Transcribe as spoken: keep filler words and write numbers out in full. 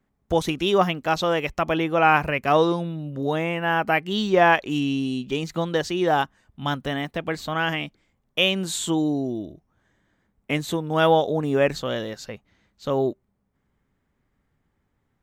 positivas en caso de que esta película recaude una buena taquilla y James Gunn decida mantener este personaje en su en su nuevo universo de D C. So,